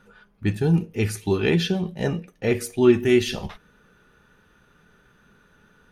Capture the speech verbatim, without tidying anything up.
between exploration and exploitation.